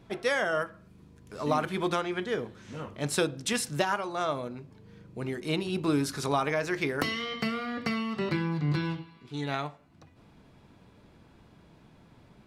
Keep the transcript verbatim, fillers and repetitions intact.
Right there, a lot of people don't even do. No. And so just that alone, when you're in E blues, because a lot of guys are here, you know,